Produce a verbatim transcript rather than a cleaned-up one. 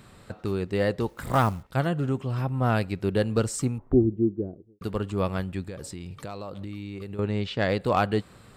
Satu itu yaitu kram, karena duduk lama gitu dan bersimpuh juga. Itu perjuangan juga sih. Kalau di Indonesia itu ada